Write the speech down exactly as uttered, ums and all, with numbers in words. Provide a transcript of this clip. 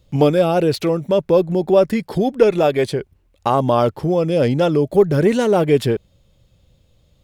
મને આ રેસ્ટોરન્ટમાં પગ મૂકવાથી ખૂબ ડર લાગે છે. આ માળખું અને અહીંના લોકો ડરેલા લાગે છે.